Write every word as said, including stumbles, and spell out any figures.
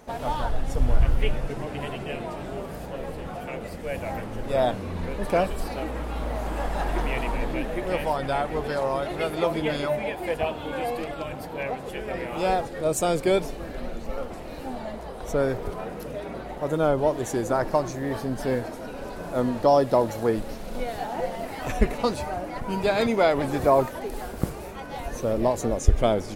Somewhere. I think we're probably heading down to the square direction. Yeah. Okay. We'll find out. We'll be all right. We've had a lovely meal. If we get fed up, we'll just do Line Square and chip it out. Yeah, that sounds good. So, I don't know what this is. Our contribution to um, Guide Dogs Week. Yeah. You can get anywhere with your dog. So, lots and lots of crowds.